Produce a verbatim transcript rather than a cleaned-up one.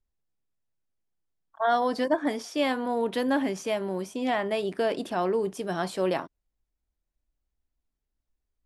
呃，我觉得很羡慕，真的很羡慕新西兰的一个一条路基本上修两